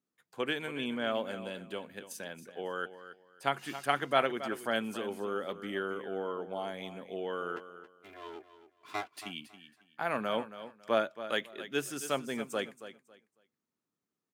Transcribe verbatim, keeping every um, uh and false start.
put it in an email and then don't hit send, or talk to, talk about it with your friends over a beer or wine or, you know, hot tea. I don't know, but like this is something that's like